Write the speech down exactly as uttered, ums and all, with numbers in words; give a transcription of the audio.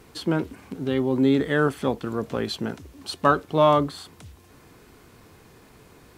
They will need air filter replacement. Spark plugs,